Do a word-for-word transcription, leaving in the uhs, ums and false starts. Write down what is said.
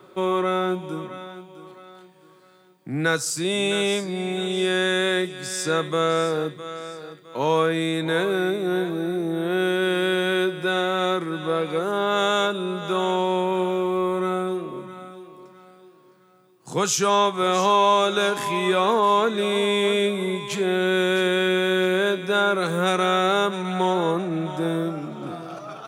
نسیم یک سبد آینه در بغل دارد، خوشا به حال خیالی که در حرم مانده.